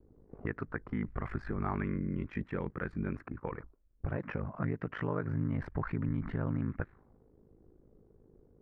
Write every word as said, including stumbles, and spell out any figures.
Je to taký profesionálny ničiteľ prezidentských volieb. Prečo? Je to človek s nespochybniteľným...